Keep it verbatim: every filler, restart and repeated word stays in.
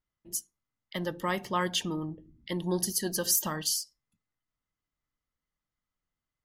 and a bright large moon, and multitudes of stars.